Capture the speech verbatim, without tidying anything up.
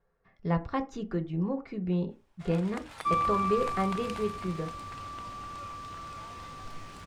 La pratique du mokume-gen est tombée en désuétude.